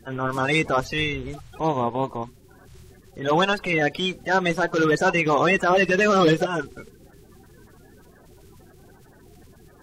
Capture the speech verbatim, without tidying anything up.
El normalito, así, poco a poco. Y lo bueno es que aquí ya me saco el V SAT y digo, oye chavales, yo tengo el V SAT.